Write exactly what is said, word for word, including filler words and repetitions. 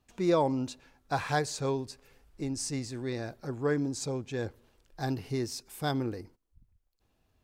beyond a household in Caesarea, a Roman soldier and his family.